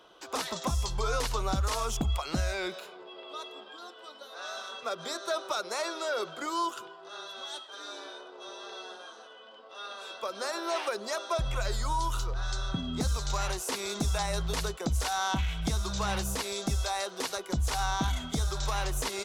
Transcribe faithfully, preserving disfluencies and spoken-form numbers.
Папа был понарошку, панельк. Набито панельное брюхо. Панельного неба краюха. Еду по России, не доеду до конца. Еду по России, не доеду до конца. Еду по России.